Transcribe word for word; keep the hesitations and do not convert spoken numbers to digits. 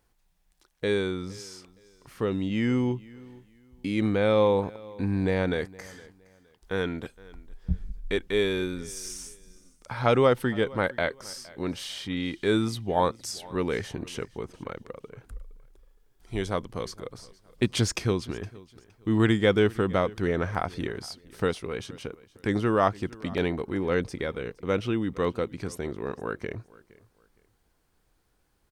is from you, Email Nanik, and it is, how do I forget my ex when she is wants relationship with my brother? Here's how the post goes. It just kills me. We were together for about three and a half years, first relationship. Things were rocky at the beginning, but we learned together. Eventually we broke up because things weren't working.